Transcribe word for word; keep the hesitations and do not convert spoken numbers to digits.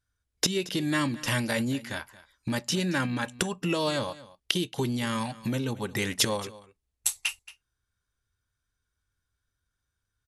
tye ki nam Tanganyika ma tye nam matut loyo ki kunyaw me lobo del col.